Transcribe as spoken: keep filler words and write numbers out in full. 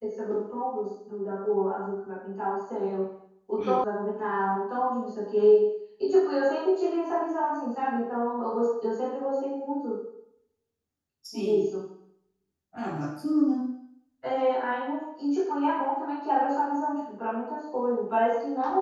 Você sabe o tom do, do, da cor azul que vai pintar o céu, o tom Hum. que vai combinar, o tom de não sei o quê. E, tipo, eu sempre tive essa visão, assim, sabe? Então, eu, gost... eu sempre gostei muito Sim. disso. Ah, bacana. É, aí, no... e, tipo, e é bom também que abre a sua visão, tipo, pra muitas coisas. Parece que não